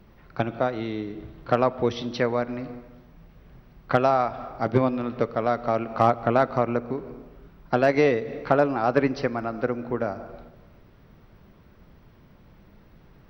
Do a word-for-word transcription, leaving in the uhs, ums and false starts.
కనుక ఈ కళ పోషించేవారిని, కళా అభివందనలతో కళాకారు కళాకారులకు అలాగే కళలను ఆదరించే మనందరం కూడా